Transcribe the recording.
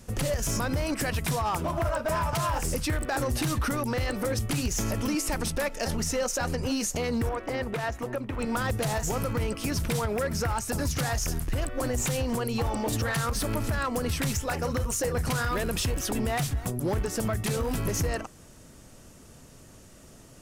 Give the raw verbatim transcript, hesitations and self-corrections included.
Piss, my name Tragic Flaw. But what about us? It's your battle too, crew, man versus beast. At least have respect as we sail south and east and north and west. Look, I'm doing my best. While the rain keeps pouring, we're exhausted and stressed. Pimp when insane, when he almost drowns. So profound when he shrieks like a little sailor clown. Random ships we met warned us of our doom. They said